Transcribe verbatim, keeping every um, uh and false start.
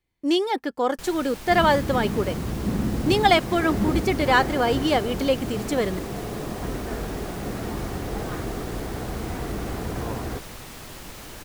നിങ്ങക്ക് കുറച്ചുകൂടി ഉത്തരവാദിത്തമായിക്കൂടെ? നിങ്ങൾ എപ്പോഴും കുടിച്ചിട്ട് രാത്രി വൈകിയാ വീട്ടിലേക്ക് തിരിച്ചു വരുന്നത്.